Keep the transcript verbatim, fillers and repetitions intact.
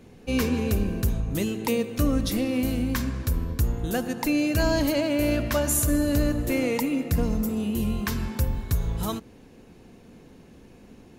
मिलके तुझे लगती रहे बस तेरी कमी।